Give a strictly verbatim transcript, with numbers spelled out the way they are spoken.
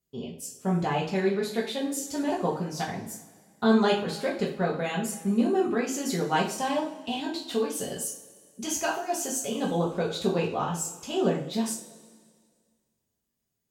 needs, from dietary restrictions to medical concerns. Unlike restrictive programs, Noom embraces your lifestyle and choices. Discover a sustainable approach to weight loss, tailored just